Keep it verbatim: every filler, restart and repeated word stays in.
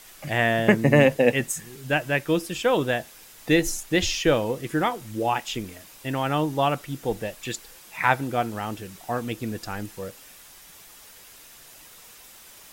And it's that that goes to show that this this show, if you're not watching it, you know, I know a lot of people that just haven't gotten around to it, aren't making the time for it.